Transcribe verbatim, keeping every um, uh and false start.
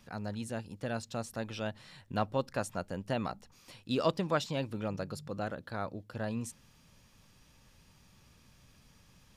analizach i teraz czas także na podcast na ten temat. I o tym właśnie, jak wygląda gospodarka ukraińska.